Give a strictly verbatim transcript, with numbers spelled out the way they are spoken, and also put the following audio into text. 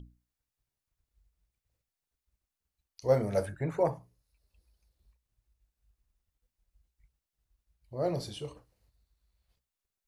Ouais, mais on l'a vu qu'une fois. Ouais, non, c'est sûr.